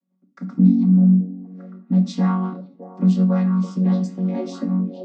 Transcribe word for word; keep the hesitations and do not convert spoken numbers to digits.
как минимум начало проживания себя настоящего.